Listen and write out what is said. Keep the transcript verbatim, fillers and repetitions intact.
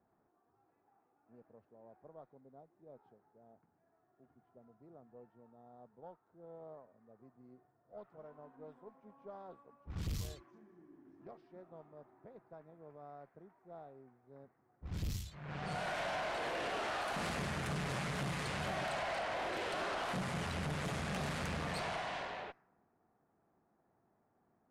Nije prošla ova prva kombinacija, čeka Kukić da mu Bilan dođe na blok, onda vidi otvorenog Zupčića, Zupčić je još jednom peta njegova trica iz...